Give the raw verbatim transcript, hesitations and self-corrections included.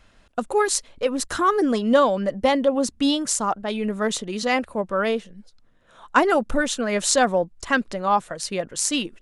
Of course, it was commonly known that Benda was being sought by universities and corporations. I know personally of several tempting offers he had received.